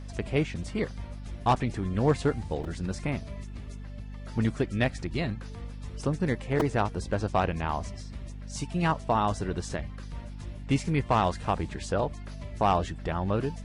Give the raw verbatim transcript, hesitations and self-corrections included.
specifications here, opting to ignore certain folders in the scan. When you click Next again, SlimCleaner carries out the specified analysis, seeking out files that are the same. These can be files copied yourself, files you've downloaded,